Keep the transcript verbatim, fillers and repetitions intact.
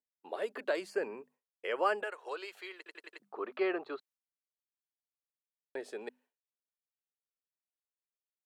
Mike Tyson Evander Holyfield కొరికేయడం చూసి